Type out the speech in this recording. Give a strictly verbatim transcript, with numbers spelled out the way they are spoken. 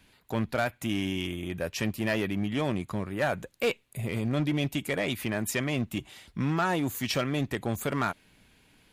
contratti da centinaia di milioni con Riyadh e eh, non dimenticherei i finanziamenti mai ufficialmente confermati